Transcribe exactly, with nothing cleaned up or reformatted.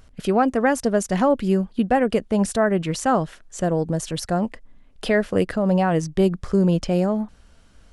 "If you want the rest of us to help you, you'd better get things started yourself," said old Mister Skunk, carefully combing out his big plumey tail.